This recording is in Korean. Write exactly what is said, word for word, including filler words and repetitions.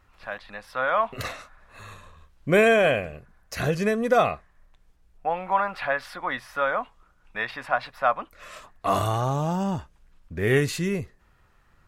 잘 지냈어요? 네, 잘 지냅니다. 원고는 잘 쓰고 있어요? 네 시 사십사 분? 아, 네 시?